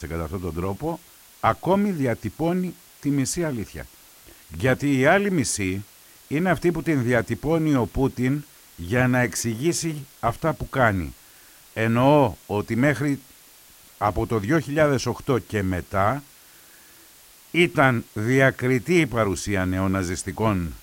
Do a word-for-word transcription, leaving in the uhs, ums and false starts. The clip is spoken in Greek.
κατά αυτόν τον τρόπο, ακόμη διατυπώνει τη μισή αλήθεια. Γιατί η άλλη μισή είναι αυτή που την διατυπώνει ο Πούτιν για να εξηγήσει αυτά που κάνει. Εννοώ ότι μέχρι από το δύο χιλιάδες οκτώ και μετά ήταν διακριτή η παρουσία νεοναζιστικών